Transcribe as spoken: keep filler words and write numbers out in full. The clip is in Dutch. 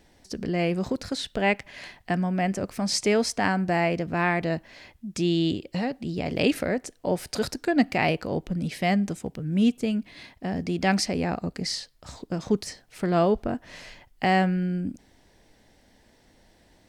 te beleven, goed gesprek, een moment ook van stilstaan bij de waarden die, hè, die jij levert, of terug te kunnen kijken op een event of op een meeting uh, die dankzij jou ook is go- goed verlopen. Um,